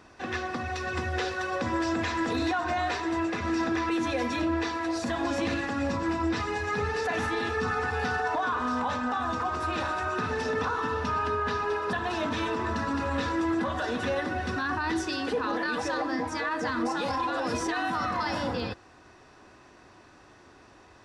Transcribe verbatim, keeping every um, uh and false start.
你右边闭起眼睛，深呼吸，再吸。哇，好棒的空气啊！好，张开眼睛，头转一圈。麻烦请跑道上的家长稍微帮我向后退一点。